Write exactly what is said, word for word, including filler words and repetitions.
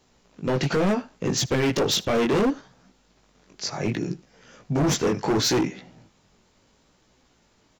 Nautica and Sperry Top Spider, Spider, Boost and Kose.